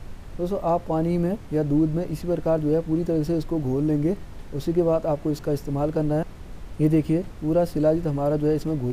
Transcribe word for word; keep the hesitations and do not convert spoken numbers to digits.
दोस्तों आप पानी में या दूध में इसी प्रकार जो है पूरी तरह से इसको घोल लेंगे। उसी के बाद आपको इसका इस्तेमाल करना है। ये देखिए पूरा शिलाजीत हमारा जो है इसमें घुल